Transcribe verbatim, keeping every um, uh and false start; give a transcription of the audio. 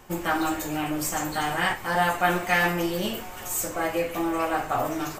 Taman Bunga Nusantara. Harapan kami sebagai pengelola Pak Unma